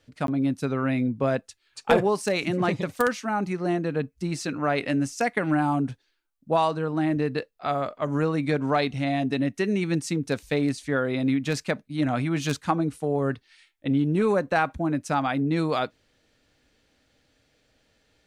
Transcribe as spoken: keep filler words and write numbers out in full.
coming into the ring. But I will say in like the first round, he landed a decent right. And the second round, Wilder landed a, a really good right hand, and it didn't even seem to phase Fury. And he just kept, you know, he was just coming forward. And you knew at that point in time, I knew uh,